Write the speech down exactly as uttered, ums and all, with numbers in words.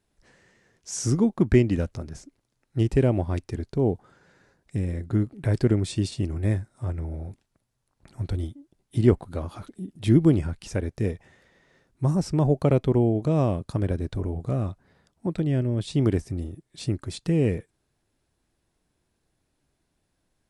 すごく便利だったんです。にテラも入ってると、えー、ライトルーム シーシー のね、あのー、本当に威力が十分に発揮されて、まあスマホから撮ろうがカメラで撮ろうが本当にあのシームレスにシンクして